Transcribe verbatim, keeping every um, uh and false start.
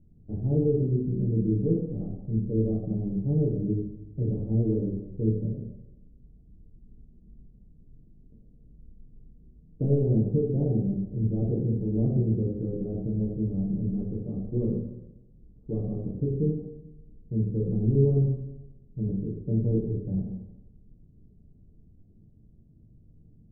A high-resolution imagery bookshot can save off my entire view as a high-res JPEG. Then I want to take that image and drop it into a marketing brochure that I've been working on in Microsoft Word. Swap out the picture, insert my new one, and it's as simple as that.